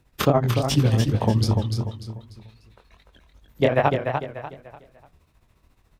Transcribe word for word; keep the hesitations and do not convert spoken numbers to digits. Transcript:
Fragen, wie tiefer nicht gekommen sind. Ja, wer hat, ja, wer hat, ja, wer hat, ja, wer hat.